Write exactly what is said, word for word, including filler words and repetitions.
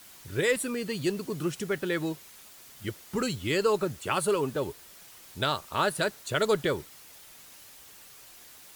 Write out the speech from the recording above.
Race మీద ఎందుకు దృష్టి పెట్టలేవు? ఎప్పుడూ ఏదో ఒక ధ్యాసలో ఉంటావు. నా ఆశ చెడగొట్టావు.